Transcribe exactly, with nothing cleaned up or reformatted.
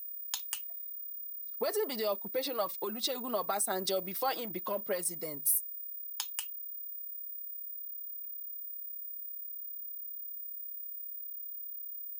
Wetin be the occupation of Olusegun Obasanjo before he become president?